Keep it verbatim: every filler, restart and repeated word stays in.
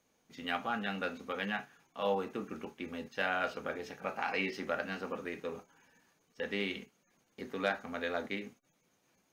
isinya panjang dan sebagainya. Oh, itu duduk di meja sebagai sekretaris, ibaratnya seperti itu loh. Jadi itulah kembali lagi